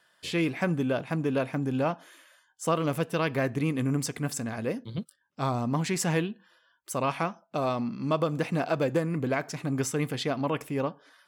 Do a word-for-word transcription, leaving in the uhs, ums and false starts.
شيء الحمد لله الحمد لله الحمد لله صار لنا فترة قادرين إنه نمسك نفسنا عليه. آه ما هو شيء سهل بصراحة. آه ما بمدحنا أبدا، بالعكس إحنا مقصرين في أشياء مرة كثيرة،